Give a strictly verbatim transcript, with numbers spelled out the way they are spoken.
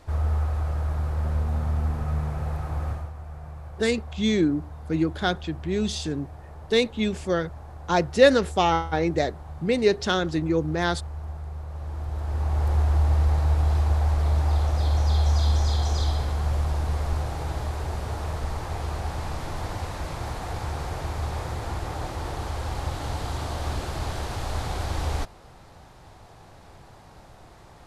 Thank you for your contribution. Thank you for identifying that many a times in your master.